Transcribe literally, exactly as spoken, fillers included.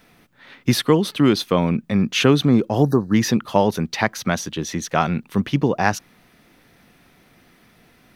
He scrolls through his phone and shows me all the recent calls and text messages he's gotten from people asking